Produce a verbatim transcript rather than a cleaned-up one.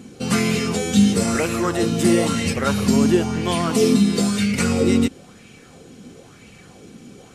Проходит день, проходит ночь.